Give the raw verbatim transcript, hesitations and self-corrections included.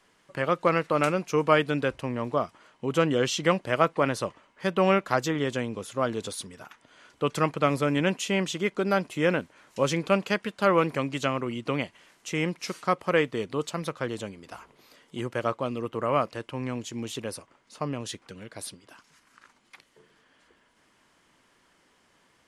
백악관을 떠나는 조 바이든 대통령과 오전 열 시경 백악관에서 회동을 가질 예정인 것으로 알려졌습니다. 또 트럼프 당선인은 취임식이 끝난 뒤에는 워싱턴 캐피탈원 경기장으로 이동해 취임 축하 퍼레이드에도 참석할 예정입니다. 이후 백악관으로 돌아와 대통령 집무실에서 서명식 등을 갖습니다.